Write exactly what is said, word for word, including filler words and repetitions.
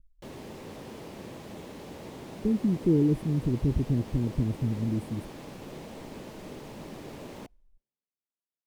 Thank you for listening to the Purple Talk podcast on N B C.